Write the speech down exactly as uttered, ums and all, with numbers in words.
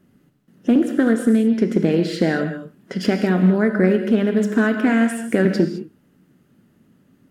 Thanks for listening to today's show. To check out more great cannabis podcasts, go to